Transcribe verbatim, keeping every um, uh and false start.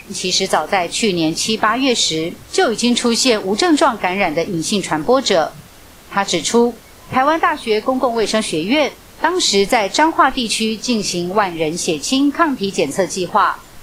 其实早在去年七八月时，就已经出现无症状感染的隐性传播者。他指出，台湾大学公共卫生学院当时在彰化地区进行万人血清抗体检测计划，